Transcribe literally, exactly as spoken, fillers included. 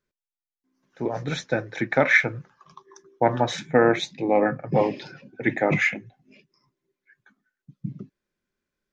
To understand recursion, one must first learn about recursion.